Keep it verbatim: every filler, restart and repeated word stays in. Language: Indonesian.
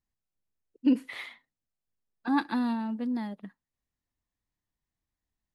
Heeh, bener.